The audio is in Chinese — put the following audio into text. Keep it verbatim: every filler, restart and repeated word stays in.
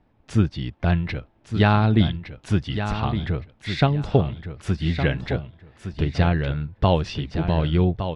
自己担着，压力自己藏着，伤痛自己忍着，对家人报喜不报忧，